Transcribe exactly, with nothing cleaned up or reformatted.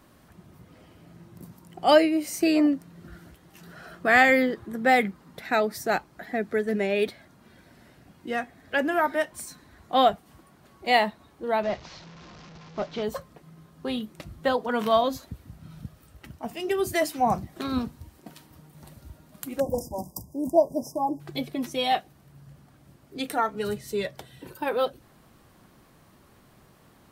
I've seen where the bird house that her brother made. Yeah, and the rabbits. Oh, yeah, the rabbits. Watches. We built one of those. I think it was this one. Mm. We built this one. We built this one. If you can see it. You can't really see it. Can't really.